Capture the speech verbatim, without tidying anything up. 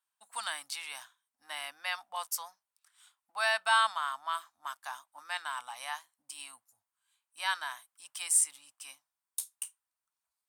ukwu Naịjirịa na-eme mkpọtụ bụ ebe a ma ama maka omenala ya dị egwu yana ike siri ike.